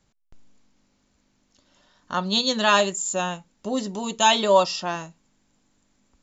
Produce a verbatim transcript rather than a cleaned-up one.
а мне не нравится пусть будет алеша